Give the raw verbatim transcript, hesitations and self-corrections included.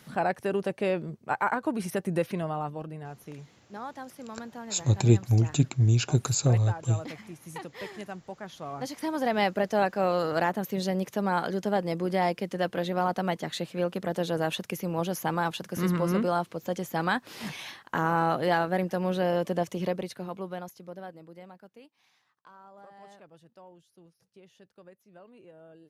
charakteru také... A ako by si sa ty definovala v ordinácii? No, tam si momentálne zachádzam vzťah. Multik Míška Kasaláky. Prepáč, ale tak ty, ty si to pekne tam pokašľala. No však samozrejme, preto ako rátam s tým, že nikto ma ľutovať nebude, aj keď teda prežívala tam aj ťažšie chvíľky, pretože za všetky si môže sama a všetko si mm-hmm. spôsobila v podstate sama. A ja verím tomu, že teda v tých rebríčkoch obľúbenosti bodovať nebudem ako ty. Ale... No, počkaj, bože, to už sú tiež všetko veci veľmi uh,